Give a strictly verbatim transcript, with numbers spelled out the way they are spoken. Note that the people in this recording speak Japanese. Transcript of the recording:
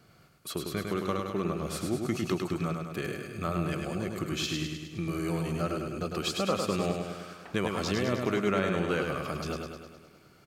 そうですね、これからコロナがすごくひどくなって何年もね苦しむようになるんだとしたら、そのでも初めはこれぐらいの穏やかな感じだった